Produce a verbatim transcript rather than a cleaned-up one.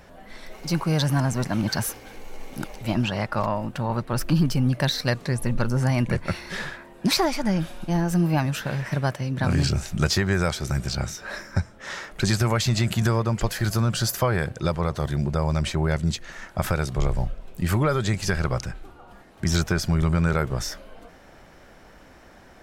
Dziękuję, że znalazłeś dla mnie czas. No, wiem, że jako czołowy polski dziennikarz śledczy jesteś bardzo zajęty. No siadaj, siadaj. Ja zamówiłam już herbatę i brownie. No, dla ciebie zawsze znajdę czas. Przecież to właśnie dzięki dowodom potwierdzonym przez twoje laboratorium udało nam się ujawnić aferę zbożową. I w ogóle to dzięki za herbatę. Widzę, że to jest mój ulubiony rojbos.